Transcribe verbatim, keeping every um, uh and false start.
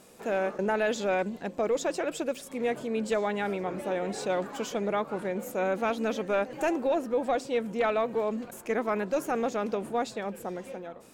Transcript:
należy poruszać, ale przede wszystkim jakimi działaniami mam zająć się w przyszłym roku, więc ważne, żeby ten głos był właśnie w dialogu skierowany do samorządów właśnie od samych seniorów.